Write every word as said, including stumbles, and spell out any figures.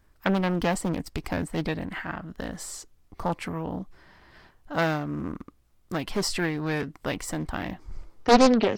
I mean, I'm guessing it's because they didn't have this cultural, um, like, history with, like, Sentai. They didn't get